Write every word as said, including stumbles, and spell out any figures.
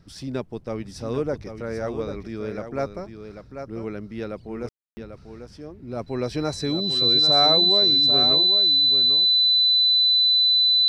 usina potabilizadora que extrae agua del Río de la Plata, luego la envía a la población. La población, la población hace uso de esa agua y bueno,